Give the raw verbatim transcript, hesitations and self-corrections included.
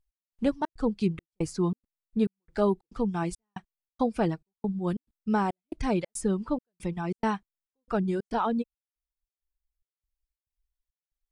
Nước mắt không kìm được chảy xuống, nhưng một câu cũng không nói ra. Không phải là cô không muốn, mà hết thảy đã sớm không cần phải nói ra. Cô còn nhớ rõ những